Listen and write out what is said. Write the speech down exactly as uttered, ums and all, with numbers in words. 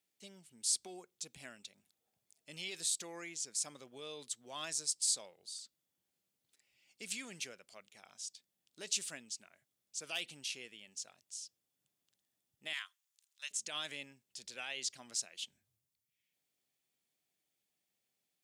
Everything from sport to parenting, and hear the stories of some of the world's wisest souls. If you enjoy the podcast, let your friends know so they can share the insights. Now, let's dive in to today's conversation.